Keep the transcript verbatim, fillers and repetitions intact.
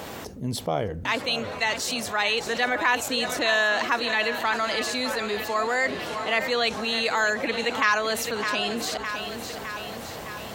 inspired. I think that she's right. The Democrats need to have a united front on issues and move forward, and I feel like we are going to be the catalyst for the change.